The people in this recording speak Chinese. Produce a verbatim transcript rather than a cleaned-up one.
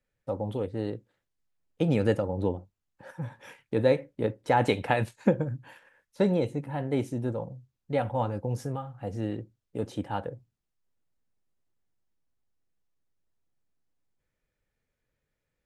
找工作也是，哎，你有在找工作吗？有在有加减看，所以你也是看类似这种量化的公司吗？还是有其他的？